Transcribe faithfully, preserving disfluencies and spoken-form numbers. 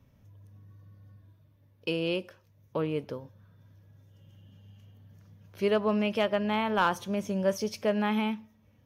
एक और ये दो। फिर अब हमें क्या करना है, लास्ट में सिंगल स्टिच करना है।